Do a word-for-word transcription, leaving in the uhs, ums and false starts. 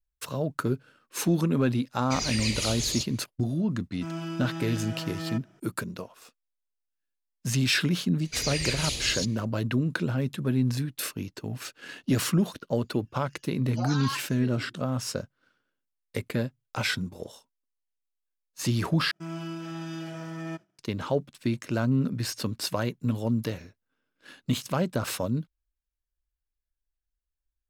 Frauke fuhren über die A einunddreißig ins Ruhrgebiet nach Gelsenkirchen-Ückendorf. Sie schlichen wie zwei Grabschänder bei Dunkelheit über den Südfriedhof. Ihr Fluchtauto parkte in der Günnichfelder Straße, Ecke Aschenbruch. Sie huschten den Hauptweg lang bis zum zweiten Rondell. Nicht weit davon